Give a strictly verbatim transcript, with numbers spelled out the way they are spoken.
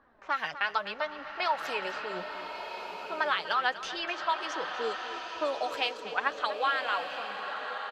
สถานการณ์ตอนนี้มันไม่โอเคเลยคือคือมันหลายรอบแล้วที่ไม่ชอบที่สุดคือคือโอเคถือว่าถ้าเขาว่าเราคน